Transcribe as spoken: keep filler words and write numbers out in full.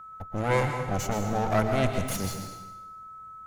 Àkúrẹ́, Òṣogbo, Adó-Èkìtì.